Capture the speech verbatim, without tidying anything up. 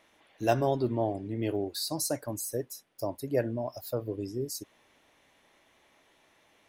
L'amendement numéro cent cinquante-sept tend également à favoriser ces